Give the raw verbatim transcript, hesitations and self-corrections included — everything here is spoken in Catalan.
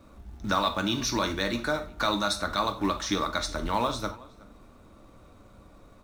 De la península Ibèrica cal destacar la col·lecció de castanyoles de